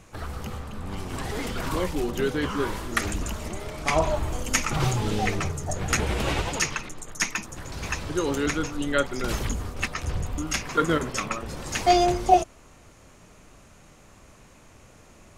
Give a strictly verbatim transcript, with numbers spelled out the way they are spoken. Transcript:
我觉得这一次好，而且我觉得这次应该真的，真的很强啊。对对。